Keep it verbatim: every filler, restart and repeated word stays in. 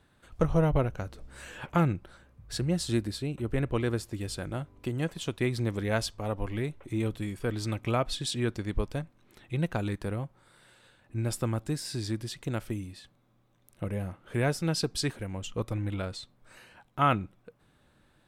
Προχωράω παρακάτω. Αν σε μια συζήτηση, η οποία είναι πολύ ευαίσθητη για σένα και νιώθεις ότι έχεις νευριάσει πάρα πολύ ή ότι θέλεις να κλάψεις ή οτιδήποτε, είναι καλύτερο να σταματήσεις τη συζήτηση και να φύγεις. Ωραία. Χρειάζεται να είσαι ψύχρεμος όταν μιλάς. Αν